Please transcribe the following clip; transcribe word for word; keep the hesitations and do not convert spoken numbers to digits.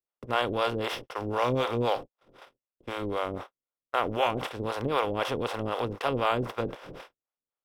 night was a struggle to uh, not watch, because I wasn't able to watch it, wasn't, uh, wasn't televised, but